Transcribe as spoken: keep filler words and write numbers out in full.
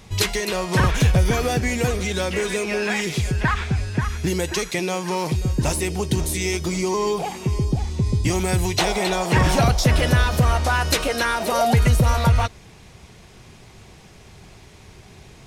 Checken avant, elle veut Babylone qui a besoin de mourir. Li met checken avant, ça c'est pour tout si aigrio. Yo mais vous checken avant. Yo checken avant, pas checken avant, mais des hommes